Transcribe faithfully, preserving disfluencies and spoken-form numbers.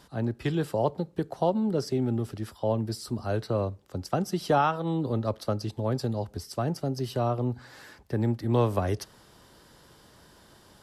eine Pille verordnet bekommen. Das sehen wir nur für die Frauen bis zum Alter von zwanzig Jahren und ab zwanzig neunzehn auch bis zweiundzwanzig Jahren. Der nimmt immer weiter.